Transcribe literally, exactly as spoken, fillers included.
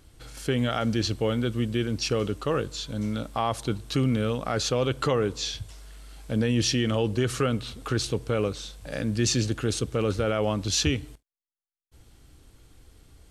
thing I'm disappointed that we didn't show the courage. And after the two nil, I saw the courage. And then you see a whole different Crystal Palace. And this is the Crystal Palace that I want to see.